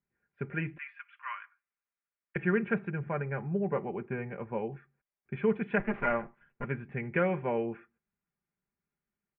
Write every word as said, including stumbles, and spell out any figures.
so please do subscribe. If you're interested in finding out more about what we're doing at Evolve, be sure to check us out by visiting go evolve